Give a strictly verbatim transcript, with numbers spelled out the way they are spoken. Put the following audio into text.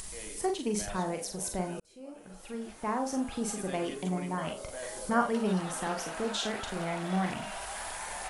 Such of these pirates will spend two or three thousand pieces of bait in a night, not leaving themselves a good shirt to wear in the morning.